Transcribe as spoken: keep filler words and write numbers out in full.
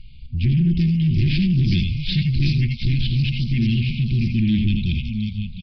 জনমতের ভীষণভাবে শিক্ষা, শিক্ষা, সংস্কৃতি, মনস্কতার উপর নির্ভর করে।